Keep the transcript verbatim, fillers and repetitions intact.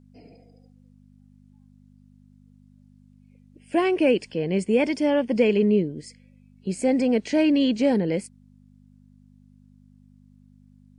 Frank Aitken is the editor of the Daily News. He's sending a trainee journalist